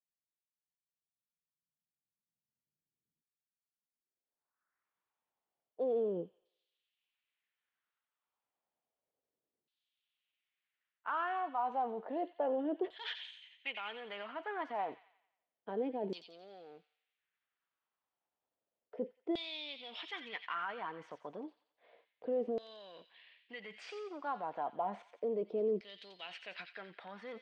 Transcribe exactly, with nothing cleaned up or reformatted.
어어. 아 맞아. 뭐 그랬다고 하더라. 근데 나는 내가 화장을 잘 안 해 가지고 그때는 화장 그냥 아예 안 했었거든. 그래서 근데 내 친구가 맞아. 마스크 근데 걔는 그래도 마스크를 가끔 벗을